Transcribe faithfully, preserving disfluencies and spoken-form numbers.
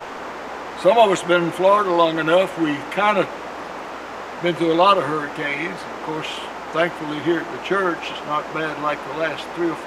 Some of us been in Florida long enough, we kind of been through a lot of hurricanes. Of course, thankfully here at the church, it's not bad like the last three or four